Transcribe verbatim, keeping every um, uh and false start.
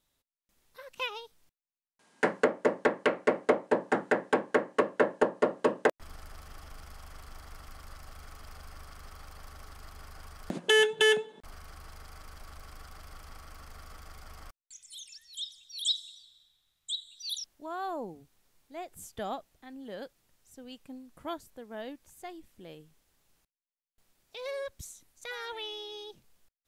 Whoa! Let's stop and look so we can cross the road safely. Oops! Sorry!